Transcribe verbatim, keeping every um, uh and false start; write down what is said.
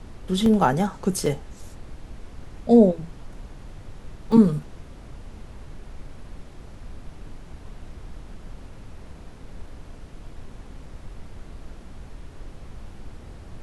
누시는 거 아니야? 그치? 어, 응.